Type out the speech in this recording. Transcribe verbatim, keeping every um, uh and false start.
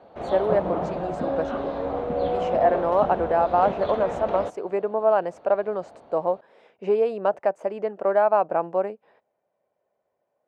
dceru jako třídní soupeřku. Píše Erno a dodává, že ona sama si uvědomovala nespravedlnost toho, že její matka celý den prodává brambory